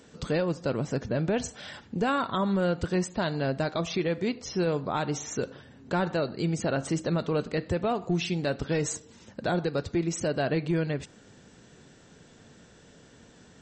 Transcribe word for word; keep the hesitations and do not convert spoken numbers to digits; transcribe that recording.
დღე ოცდაორ სექტემბერს და ამ დღესთან დაკავშირებით არის გარდა იმისა, რაც სისტემატურად კეთდება, გუშინ და დღეს ტარდება თბილისსა და რეგიონებში